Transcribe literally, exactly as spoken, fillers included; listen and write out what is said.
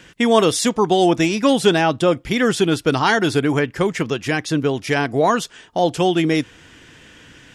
He won a Super Bowl with the Eagles, and now Doug Peterson has been hired as a new head coach of the Jacksonville Jaguars. All told, he made